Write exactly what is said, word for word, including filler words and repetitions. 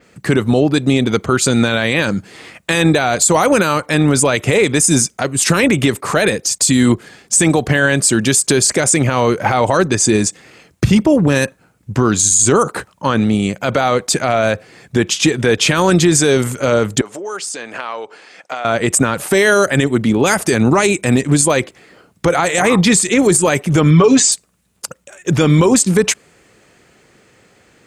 could have molded me into the person that I am. And uh, so I went out and was like, hey, this is, I was trying to give credit to single parents or just discussing how, how hard this is. People went berserk on me about uh, the ch- the challenges of, of divorce and how uh, it's not fair and it would be left and right. And it was like, but I, I had just, it was like the most, the most vitriolic